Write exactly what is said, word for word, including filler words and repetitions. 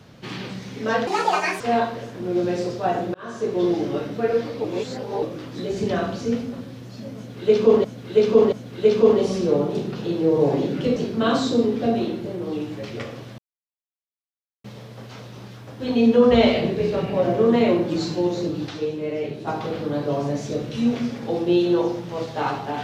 Immaginate la massa, non ho messo qua di masse volume, quello che conoscono le sinapsi, le, con, le, con, le connessioni e i neuroni, che, ma assolutamente non inferiori. Quindi non è, ripeto ancora, non è un discorso di genere il fatto che una donna sia più o meno portata